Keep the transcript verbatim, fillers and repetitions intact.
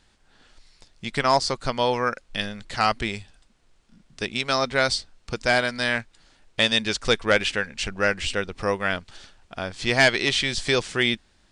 You can also come over and copy the email address, put that in there, and then just click register, and it should register the program. Uh, if you have issues, feel free